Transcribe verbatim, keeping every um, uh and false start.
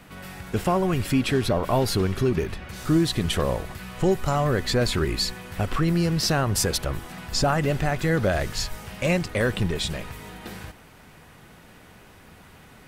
The following features are also included: cruise control, full power accessories, a premium sound system, side impact airbags, and air conditioning.